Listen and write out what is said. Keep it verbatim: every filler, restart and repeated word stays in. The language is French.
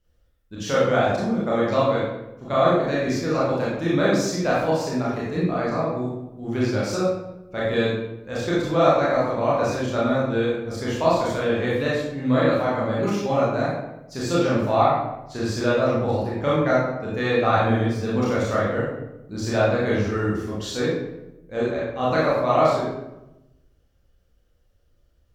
De toucher un peu à tout, là, comme exemple, heu, faut quand même que tu aies des skills en comptabilité, même si ta force c'est le marketing, par exemple, ou ou vice versa. Fait que, est-ce que toi, en tant qu'entrepreneur, tu essaies justement de parce que je pense que c'est un réflexe humain de faire comme: «Ben, moi, je suis bon là-dedans, c'est ça que j'aime faire, c'est c'est là-dedans que je vais me concentrer». Comme quand tu étais dans la M M A, tu disais: «Moi, je suis un striker, c'est là-dedans que je veux focuser». Heu, heu, en tant qu'entrepreneur, c'est